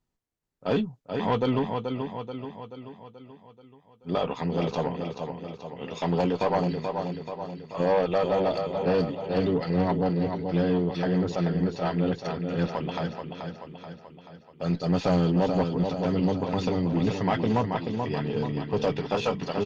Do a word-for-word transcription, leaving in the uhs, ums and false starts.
ايوه ما هو ده اللي هو ده اللي هو ده اللي هو ده اللي هو ده اللي هو ده اللي هو ده. لا الرخام غالي طبعا، غالي طبعا، غالي طبعا، الرخام غالي طبعا طبعا طبعا. اه لا لا لا غالي غالي، وانواع بقى ممكن تلاقي حاجه مثلا مثلا عامله لك تلات آلاف ولا حاجه ولا حاجه ولا حاجه ولا حاجه. فانت مثلا المطبخ وانت بتعمل المطبخ مثلا بيلف معاك المطبخ، يعني قطعه الخشب بتاع